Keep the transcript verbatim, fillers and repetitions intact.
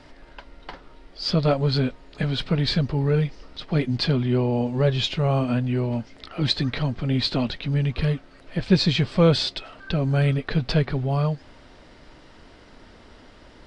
So that was it. It was pretty simple really. Just wait until your registrar and your hosting company start to communicate. If this is your first domain, it could take a while.